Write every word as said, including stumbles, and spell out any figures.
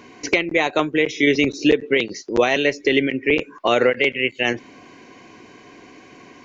This can be accomplished using slip rings, wireless telemetry, or rotary transmitters.